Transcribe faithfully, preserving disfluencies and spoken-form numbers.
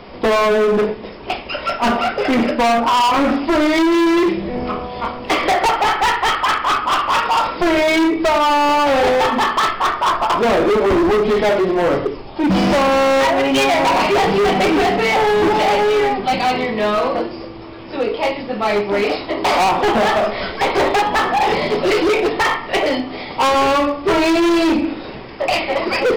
Find before I'm free. Free time. No, it was working out anymore. Like on your nose, so it catches the vibration. I'm free.